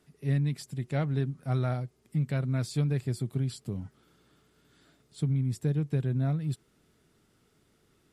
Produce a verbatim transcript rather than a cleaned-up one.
inextricable a la encarnación de Jesucristo, su ministerio terrenal y